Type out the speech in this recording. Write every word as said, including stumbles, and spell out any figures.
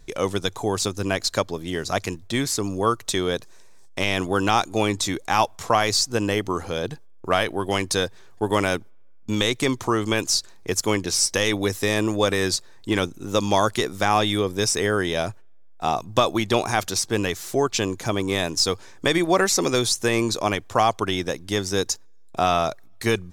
over the course of the next couple of years. I can do some work to it, and we're not going to outprice the neighborhood, right? We're going to we're going to make improvements. It's going to stay within what is, you know, the market value of this area, uh, but we don't have to spend a fortune coming in. So maybe what are some of those things on a property that gives it uh, good